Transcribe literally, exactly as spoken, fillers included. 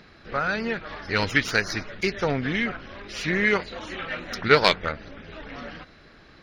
Et ensuite, ça s'est étendu sur l'Europe.